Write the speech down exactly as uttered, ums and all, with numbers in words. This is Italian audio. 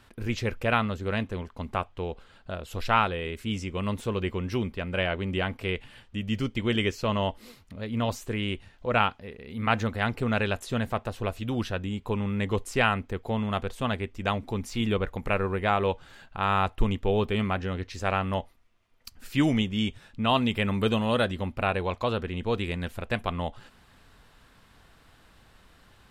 ricercheranno sicuramente il contatto eh, sociale, fisico, non solo dei congiunti, Andrea, quindi anche di, di tutti quelli che sono eh, i nostri... Ora, eh, immagino che anche una relazione fatta sulla fiducia di, con un negoziante, con una persona che ti dà un consiglio per comprare un regalo a tuo nipote, io immagino che ci saranno fiumi di nonni che non vedono l'ora di comprare qualcosa per i nipoti che nel frattempo hanno